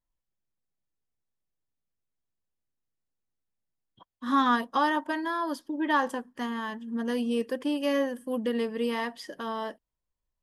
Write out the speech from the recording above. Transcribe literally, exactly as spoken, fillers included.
हाँ, और अपन ना उस पे भी डाल सकते हैं यार, मतलब ये तो ठीक है फूड डिलीवरी एप्स,